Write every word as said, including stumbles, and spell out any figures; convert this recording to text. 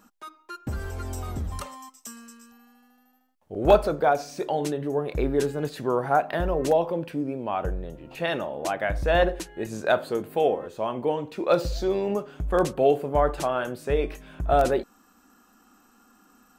What's up guys, it's all Ninja wearing aviators and a superhero hat, and welcome to the Modern Ninja channel. Like I said, this is episode four, so I'm going to assume for both of our time's sake uh, that